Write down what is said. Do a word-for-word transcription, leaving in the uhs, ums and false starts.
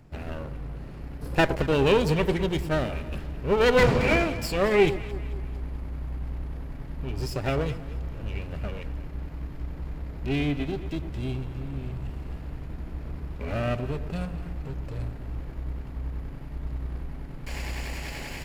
Pop a couple of those and everything will be fine. Whoa, whoa, whoa, whoa! Sorry! Ooh, is this a highway? Let me get on the highway. Dee dee dee dee dee. Ba da da da da da.